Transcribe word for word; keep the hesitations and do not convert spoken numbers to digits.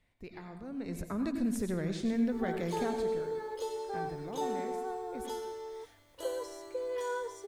The album is under consideration in the reggae category, and the long list is...